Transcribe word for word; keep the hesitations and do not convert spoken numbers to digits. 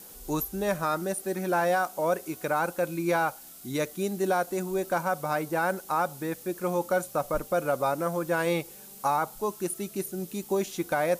उसने हाँ में सिर हिलाया और इकरार कर लिया। यकीन दिलाते हुए कहा, भाईजान आप बेफिक्र होकर सफ़र पर रवाना हो जाएं। आपको किसी किस्म की कोई शिकायत